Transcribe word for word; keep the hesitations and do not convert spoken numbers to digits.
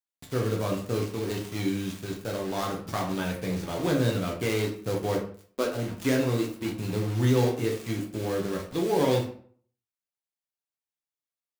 conservative on social issues, has said a lot of problematic things about women, about gays, and so forth. But uh, generally speaking, the real issue for the rest of the world